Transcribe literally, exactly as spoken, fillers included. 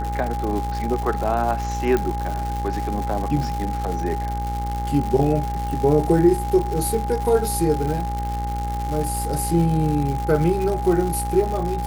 Cara, eu tô conseguindo acordar cedo, cara. Coisa que eu não tava que... conseguindo fazer, cara. Que bom, que bom. Eu acordei, eu sempre acordo cedo, né? Mas, assim, pra mim, não acordando extremamente